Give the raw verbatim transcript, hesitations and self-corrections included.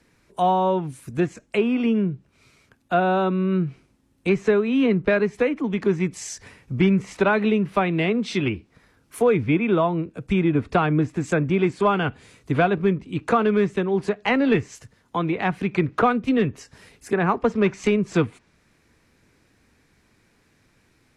of this ailing um, S O E and parastatal because it's been struggling financially for a very long period of time. Mister Sandile Swana, development economist and also analyst on the African continent. He's going to help us make sense of